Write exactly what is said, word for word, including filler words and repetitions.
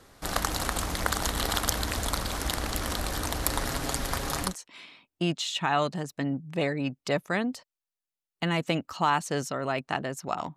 Each child has been very different, and I think classes are like that as well.